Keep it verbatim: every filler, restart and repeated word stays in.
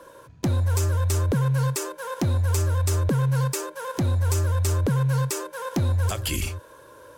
Aqui,